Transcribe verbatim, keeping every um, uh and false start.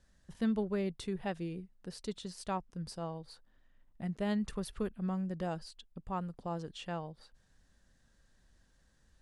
The thimble weighed too heavy, the stitches stopped themselves, and then 'twas put among the dust upon the closet shelves.